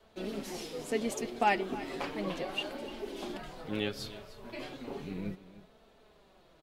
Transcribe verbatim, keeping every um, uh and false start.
Задействовать парень, а не девушка. Нет.